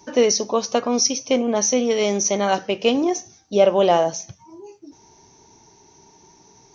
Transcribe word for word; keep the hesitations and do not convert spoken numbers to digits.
Parte de su costa consiste en una serie de ensenadas pequeñas y arboladas.